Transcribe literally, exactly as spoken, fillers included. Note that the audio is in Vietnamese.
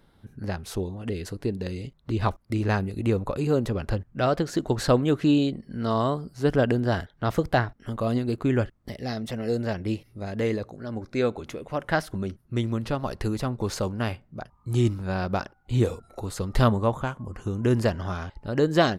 giảm xuống và để số tiền đấy đi học, đi làm những cái điều mà có ích hơn cho bản thân. Đó, thực sự cuộc sống nhiều khi nó rất là đơn giản, nó phức tạp, nó có những cái quy luật, hãy làm cho nó đơn giản đi. Và đây là cũng là mục tiêu của chuỗi podcast của mình. Mình muốn cho mọi thứ trong cuộc sống này bạn nhìn và bạn hiểu cuộc sống theo một góc khác, một hướng đơn giản hóa. Nó đơn giản